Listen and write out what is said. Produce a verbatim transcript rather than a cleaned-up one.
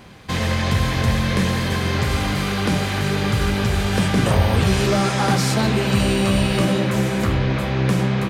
No iba a salir